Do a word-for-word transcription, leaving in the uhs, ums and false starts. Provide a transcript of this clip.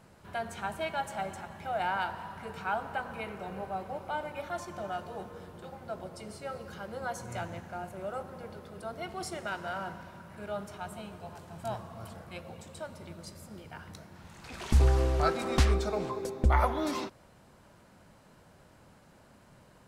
일단 자세가 잘 잡혀야 그 다음 단계를 넘어가고 빠르게 하시더라도 조금 더 멋진 수영이 가능하시지 않을까. 그래서 여러분들도 도전해보실 만한 그런 자세인 것 같아서 네, 꼭 추천드리고 싶습니다. 바디리듬처럼 마구